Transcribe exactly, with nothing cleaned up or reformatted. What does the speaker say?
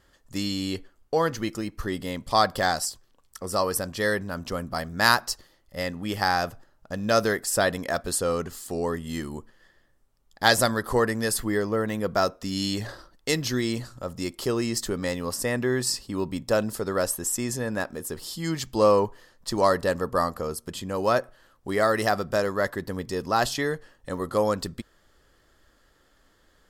the Orange Weekly pregame podcast. As always, I'm Jared, and I'm joined by Matt, and we have another exciting episode for you. As I'm recording this, we are learning about the injury of the Achilles to Emmanuel Sanders. He will be done for the rest of the season, and that is a huge blow to our Denver Broncos. But you know what? We already have a better record than we did last year, and we're going to be